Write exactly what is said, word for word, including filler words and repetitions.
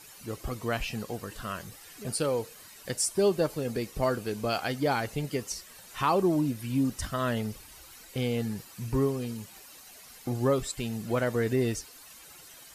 your progression over time. Yeah. And so it's still definitely a big part of it. But I, yeah, I think it's how do we view time in brewing, roasting, whatever it is,